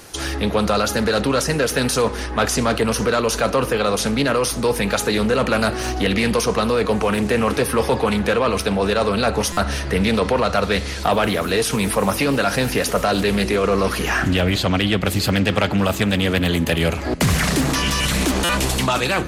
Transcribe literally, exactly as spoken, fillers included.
En cuanto a las temperaturas en descenso, máxima que no supera los catorce grados en Vinaros, doce en Castellón de la Plana y el viento soplando de componente norte flojo con intervalos de moderado en la costa, tendiendo por la tarde a variable. Es una información de la Agencia Estatal de Meteorología. Y aviso amarillo precisamente por acumulación de nieve en el interior. Madera